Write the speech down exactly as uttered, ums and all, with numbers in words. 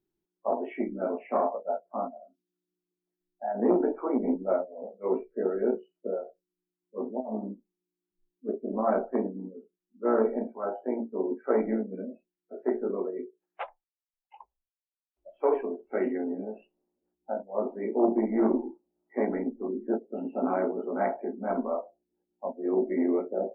by the sheet metal shop at that time. And in between uh, those periods uh, was one which, in my opinion, was very interesting to trade unionists, particularly socialist trade unionists, and was the O B U came into existence, and I was an active member of the O B U at that